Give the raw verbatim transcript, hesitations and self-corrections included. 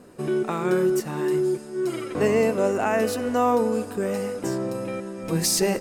our time. Live our lives with no regrets. We'll sit